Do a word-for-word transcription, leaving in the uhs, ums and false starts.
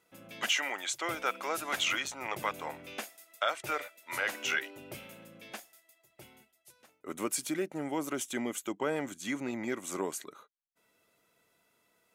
Почему не стоит откладывать жизнь на потом? Автор Мэг Джей. В двадцатилетнем возрасте мы вступаем в дивный мир взрослых.